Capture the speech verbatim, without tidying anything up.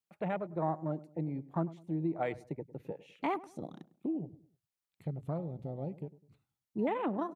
have to have a gauntlet, and you punch through the ice to get the fish. Excellent. Cool. Kind of violent. I like it. Yeah, well,